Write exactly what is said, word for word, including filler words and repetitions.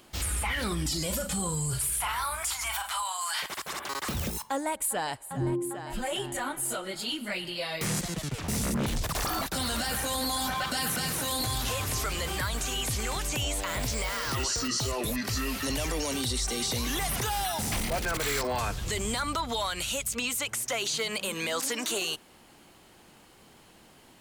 Sound Liverpool. Sound Liverpool. Alexa, Alexa, play Danceology Radio. Coming back for more, back, back for more. Hits from the nineties, noughties, and now. This is how we do. The number one music station. Let's go! What number do you want? The number one hits music station in Milton Keynes.